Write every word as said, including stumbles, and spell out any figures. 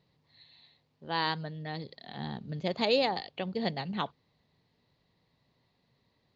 Và mình, ờ, ờ, mình sẽ thấy, a, trong cái hình ảnh học